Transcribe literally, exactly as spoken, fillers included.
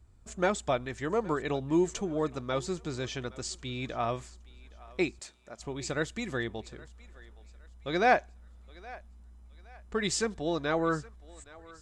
mouse button, if you remember, it'll move toward the mouse's position at the speed of eight. That's what we set our speed variable to. Look at that. Pretty simple, and now we're